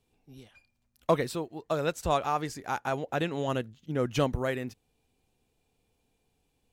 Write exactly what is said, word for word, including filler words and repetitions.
Yeah. Okay, so uh, let's talk. Obviously, I, I, I didn't want to, you know, jump right into